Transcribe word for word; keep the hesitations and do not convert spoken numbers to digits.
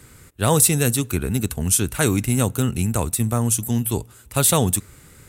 然后现在就给了那个同事，他有一天要跟领导进办公室工作，他上午就